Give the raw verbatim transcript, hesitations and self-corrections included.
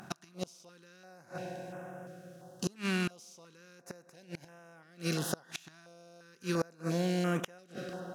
أقم الصلاة إن الصلاة تنهى عن الفحشاء والمنكر